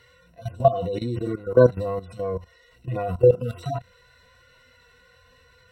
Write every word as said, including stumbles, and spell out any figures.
as well. They use them in the red zone, so, you know, the, the